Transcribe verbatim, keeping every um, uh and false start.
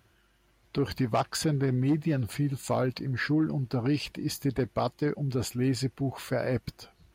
Durch die wachsende Medienvielfalt im Schulunterricht ist die Debatte um das Lesebuch verebbt.